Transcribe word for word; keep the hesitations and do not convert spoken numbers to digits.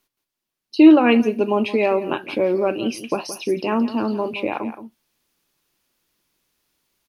Two lines of the Montreal Metro run east-west through downtown Montreal.